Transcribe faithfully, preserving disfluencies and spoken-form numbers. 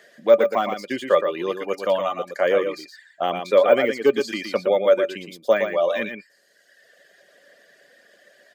weather climates do struggle. You look at what's going on with the Coyotes. Um, so I think it's good to see some warm weather teams playing well. And